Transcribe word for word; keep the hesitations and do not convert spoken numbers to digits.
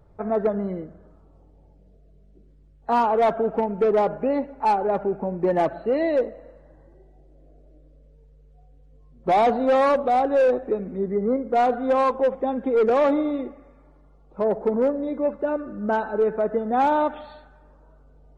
نجمی اعرفکم بربه اعرفکم بنفسه. بعضی ها بله میبینین بعضی ها گفتن که الهی تا کنون میگفتم معرفت نفس